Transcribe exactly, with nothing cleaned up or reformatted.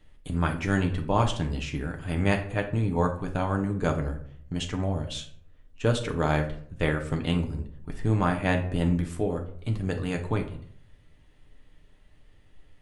In my journey to Boston this year, I met at New York with our new governor, Mister Morris, just arrived there from England, with whom I had been before intimately acquainted.